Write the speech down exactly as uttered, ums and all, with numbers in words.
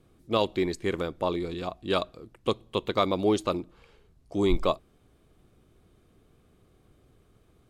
nauttii niistä hirveän paljon ja, ja tot, totta kai mä muistan, kuinka